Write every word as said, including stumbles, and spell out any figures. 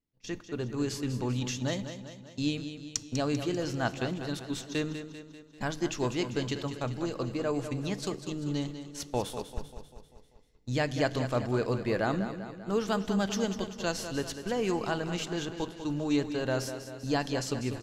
które były symboliczne i miały wiele znaczeń, w związku z czym każdy człowiek będzie tą fabułę odbierał w nieco inny sposób. Jak ja tą fabułę odbieram? No już wam tłumaczyłem podczas let's playu, ale myślę, że podsumuję teraz, jak ja sobie